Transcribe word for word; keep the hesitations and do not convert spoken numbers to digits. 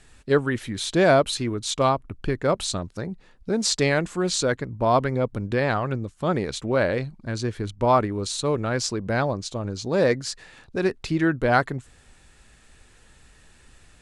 Every few steps he would stop to pick up something, then stand for a second bobbing up and down in the funniest way, as if his body was so nicely balanced on his legs that it teetered back and forth.